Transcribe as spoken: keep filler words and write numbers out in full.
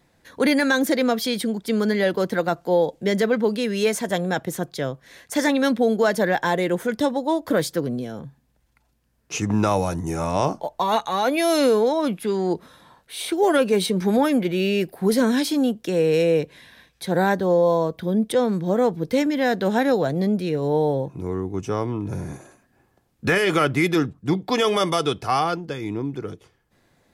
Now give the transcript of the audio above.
우리는 망설임 없이 중국집 문을 열고 들어갔고 면접을 보기 위해 사장님 앞에 섰죠. 사장님은 봉구와 저를 아래로 훑어보고 그러시더군요. 집 나왔냐? 어, 아, 아니요. 저 시골에 계신 부모님들이 고생하시니까 저라도 돈 좀 벌어 보탬이라도 하려고 왔는데요. 놀고 잡네. 내가 니들 눈구녕만 봐도 다 안다 이놈들아.